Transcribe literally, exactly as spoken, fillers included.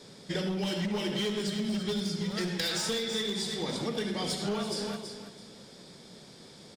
Number one, you want to get in this music business, and that same thing in sports. One thing about sports,